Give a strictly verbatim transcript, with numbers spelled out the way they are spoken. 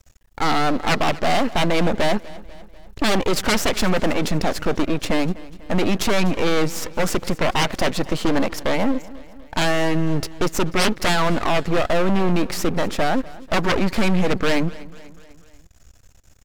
um, above there, that name up there, and it's cross-section with an ancient text called the I Ching. And the I Ching is all sixty-four archetypes of the human experience. And it's a breakdown of your own unique signature of what you came here to bring.